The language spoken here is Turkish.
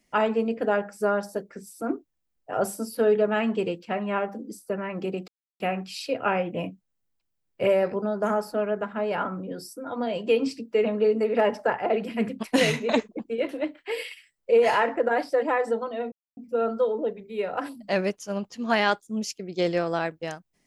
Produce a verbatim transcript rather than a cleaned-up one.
Aile ne kadar kızarsa kızsın, asıl söylemen gereken, yardım istemen gereken kişi aile. Ee, Evet. bunu daha sonra daha iyi anlıyorsun ama gençlik dönemlerinde birazcık da ergenlik dönemlerinde değil mi? Ee, arkadaşlar her zaman ön planda olabiliyor. Evet canım, tüm hayatınmış gibi geliyorlar bir an.